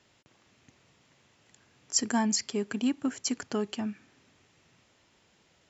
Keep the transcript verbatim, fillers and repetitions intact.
цыганские клипы в тик токе